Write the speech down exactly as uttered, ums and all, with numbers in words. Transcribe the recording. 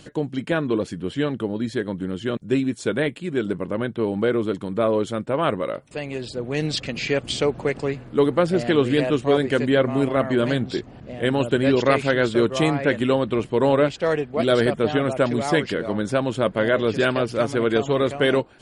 complicando la situación, como dice a continuación David Sadecki del Departamento de Bomberos del Condado de Santa Bárbara. Lo que pasa es que los vientos pueden cambiar muy rápidamente. Hemos tenido ráfagas de ochenta kilómetros por hora y la vegetación está muy seca. Comenzamos a apagar las llamas hace varias horas, pero